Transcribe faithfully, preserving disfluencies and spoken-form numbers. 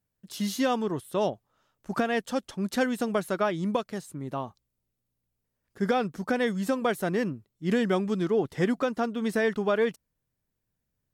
지시함으로써 북한의 첫 정찰 위성 발사가 임박했습니다. 그간 북한의 위성 발사는 이를 명분으로 대륙간 탄도미사일 도발을